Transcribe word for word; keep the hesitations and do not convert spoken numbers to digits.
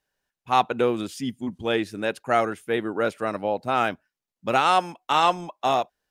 Pappadeaux's a seafood place, and that's Crowder's favorite restaurant of all time. But I'm I'm up